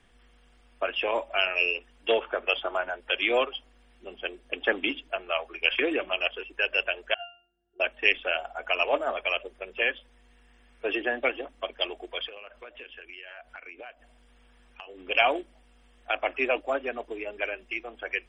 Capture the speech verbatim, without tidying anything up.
Per això, els dos caps de setmana anteriors doncs, ens hem vist amb l'obligació i amb la necessitat de tancar l'accés a Cala Bona, a la Cala Sant Francesc, precisament per això, perquè l'ocupació de les platges s'havia arribat a un grau a partir del qual ja no podien garantir doncs, aquest